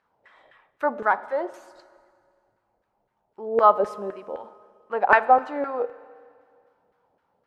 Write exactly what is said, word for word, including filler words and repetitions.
For breakfast, love a smoothie bowl. Like, I've gone through